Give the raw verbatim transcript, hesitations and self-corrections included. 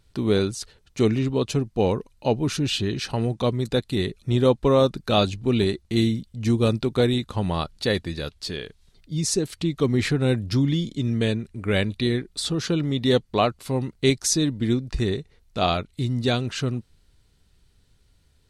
Wales চল্লিশ বছর পর অবশেষে সমকামিতাকে নিরপরাধ কাজ বলে এই যুগান্তকারী ক্ষমা চাইতে যাচ্ছে। ই-সেফটি commissioner Julie Inman গ্র্যান্টের social media platform এক্সের বিরুদ্ধে তার ইনজাংশন